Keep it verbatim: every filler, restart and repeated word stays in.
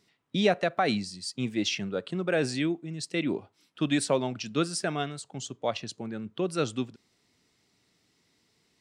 e até países, investindo aqui no Brasil e no exterior. Tudo isso ao longo de doze semanas, com suporte respondendo todas as dúvidas